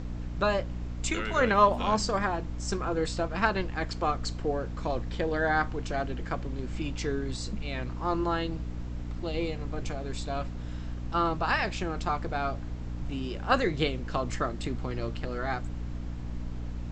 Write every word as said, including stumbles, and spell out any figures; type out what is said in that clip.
But two point oh also had some other stuff. It had an Xbox port called Killer App, which added a couple new features and online play and a bunch of other stuff. Um, but I actually want to talk about the other game called Trunk two point oh Killer App.